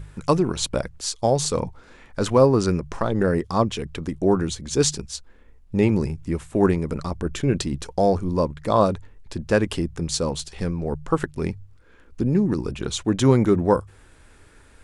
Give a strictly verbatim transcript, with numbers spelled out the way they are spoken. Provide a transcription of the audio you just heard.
In other respects also, as well as in the primary object of the order's existence, namely the affording of an opportunity to all who loved God to dedicate themselves to Him more perfectly, the new religious were doing good work.